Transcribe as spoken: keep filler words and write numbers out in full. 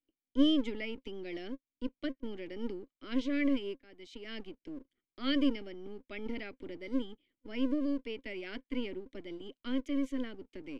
ಈ ಜುಲೈ ತಿಂಗಳ ಇಪ್ಪತ್ತ್ಮೂರರಂದು ಆಷಾಢ ಏಕಾದಶಿಯಾಗಿತ್ತು. ಆ ದಿನವನ್ನು ಪಂಢರಾಪುರದಲ್ಲಿ ವೈಭವೋಪೇತ ಯಾತ್ರೆಯ ರೂಪದಲ್ಲಿ ಆಚರಿಸಲಾಗುತ್ತದೆ.